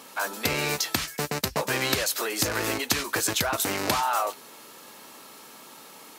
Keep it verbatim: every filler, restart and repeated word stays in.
I need, oh baby yes please, everything you do, cause it drives me wild.